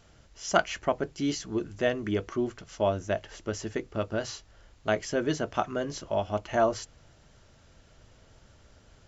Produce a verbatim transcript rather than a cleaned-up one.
Such properties would then be approved for that specific purpose, like service apartments or hotels.